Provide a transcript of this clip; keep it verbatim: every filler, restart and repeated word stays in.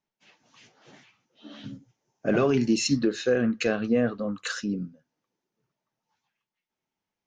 Alors il décide de faire une carrière dans le crime.